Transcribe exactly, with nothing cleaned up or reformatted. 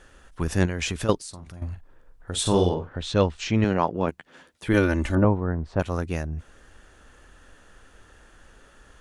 Within her she felt something. Her soul, herself, she knew not what, thrill and turn over and settle again.